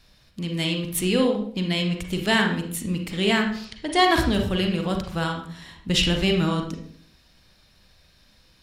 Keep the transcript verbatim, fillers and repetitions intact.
נמנעים מציור, נמנעים מכתיבה, מקריאה, ואת זה אנחנו יכולים לראות כבר בשלבים מאוד